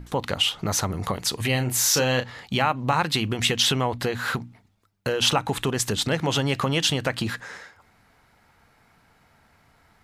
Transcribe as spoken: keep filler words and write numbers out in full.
spotkasz na samym końcu. Więc ja bardziej bym się trzymał tych szlaków turystycznych, może niekoniecznie takich